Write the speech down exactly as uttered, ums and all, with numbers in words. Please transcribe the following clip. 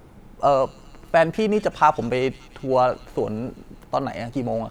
เออแฟนพี่นี่จะพาผมไปทัวร์สวนตอนไหนอะกี่โมงอะ